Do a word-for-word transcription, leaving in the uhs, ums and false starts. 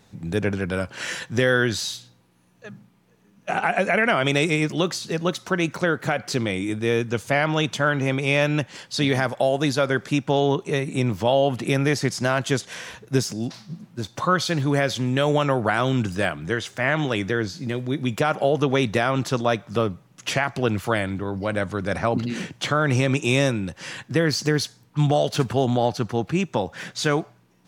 Da, da, da, da, da. There's, I, I don't know. I mean, it, it looks it looks pretty clear cut to me. The the family turned him in, so you have all these other people involved in this. It's not just this this person who has no one around them. There's family. There's you know we, we got all the way down to like the chaplain friend or whatever that helped mm-hmm. turn him in. There's there's multiple multiple people. So